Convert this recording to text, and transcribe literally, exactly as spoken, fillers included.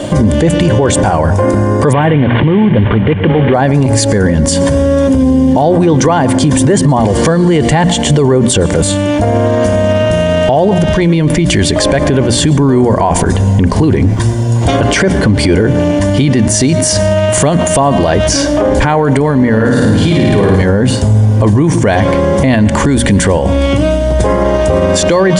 fifty horsepower, providing a smooth and predictable driving experience. All-wheel drive keeps this model firmly attached to the road surface. All of the premium features expected of a Subaru are offered, including a trip computer, heated seats, front fog lights, power door mirrors, heated door mirrors, a roof rack, and cruise control. Storage